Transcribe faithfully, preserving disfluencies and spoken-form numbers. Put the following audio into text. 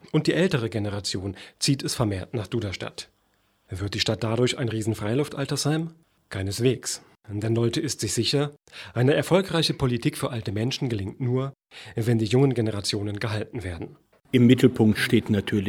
Und die ältere Generation zieht es vermehrt nach Duderstadt. Wird die Stadt dadurch ein Riesen-Freiluftaltersheim? Keineswegs. Denn Nolte ist sich sicher, eine erfolgreiche Politik für alte Menschen gelingt nur, wenn die jungen Generationen gehalten werden. Im Mittelpunkt steht natürlich